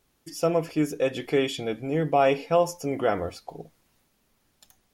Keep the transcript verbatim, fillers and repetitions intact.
He received some of his education at nearby Helston Grammar School.